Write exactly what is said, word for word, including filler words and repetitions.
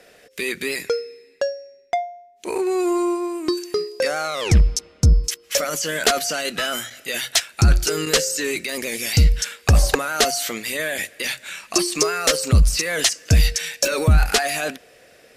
baby. Ooh, yo. Frowns turn upside down, yeah. Optimistic, gang, gang, gang. All smiles from here, yeah. All smiles, no tears, ay. Look what I have.